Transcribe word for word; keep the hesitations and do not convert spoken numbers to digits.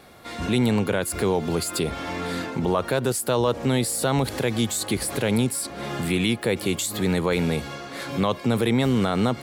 Ленинградской области. Блокада стала одной из самых трагических страниц Великой Отечественной войны. Но одновременно она